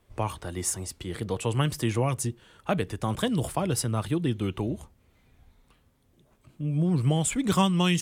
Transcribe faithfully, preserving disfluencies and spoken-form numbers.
peur d'aller s'inspirer d'autres choses. Même si tes joueurs disent « Ah, ben, t'es en train de nous refaire le scénario des deux tours. » Moi, je m'en suis grandement